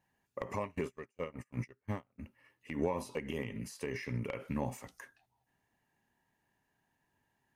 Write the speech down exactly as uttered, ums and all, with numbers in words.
Upon his return from Japan, he was again stationed at Norfolk.